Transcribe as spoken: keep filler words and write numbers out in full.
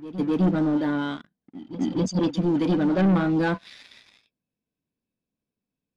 che derivano da le serie tivù derivano dal manga,